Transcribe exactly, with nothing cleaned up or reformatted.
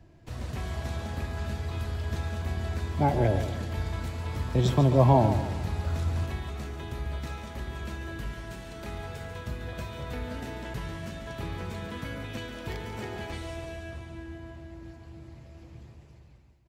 Not really. They just want to go home.